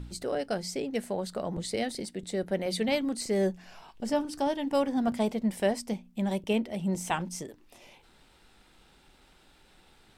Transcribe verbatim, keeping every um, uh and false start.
historiker, seniorforsker og museumsinspektør på Nationalmuseet. Og så har hun skrevet den bog, der hedder Margrethe den Første, en regent af hendes samtid.